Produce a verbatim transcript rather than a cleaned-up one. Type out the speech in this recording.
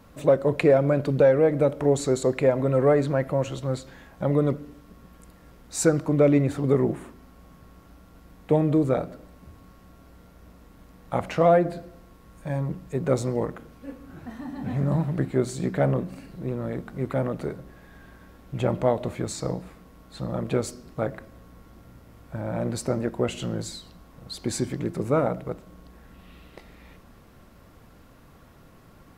It's like, okay, I'm meant to direct that process. Okay, I'm going to raise my consciousness. I'm going to send Kundalini through the roof. Don't do that. I've tried, and it doesn't work. You know, because you cannot, you know, you, you cannot uh, jump out of yourself. So I'm just like, uh, I understand your question is specifically to that, but